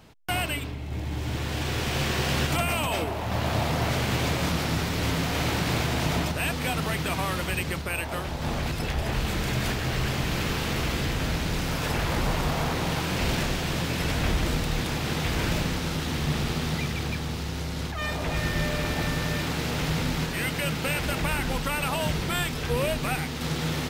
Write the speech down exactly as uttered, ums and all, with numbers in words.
Ready. Go! That's got to break the heart of any competitor. You can bet the pack will try to hold Bigfoot back.